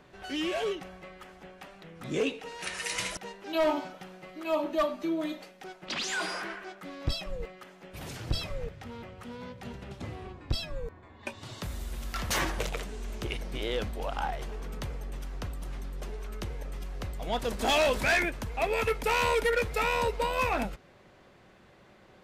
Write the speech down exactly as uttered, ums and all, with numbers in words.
Yeet! Yeet! No! No, don't do it! Yeah, boy! I want them toes, baby! I want them toes! Give me them toes, boy!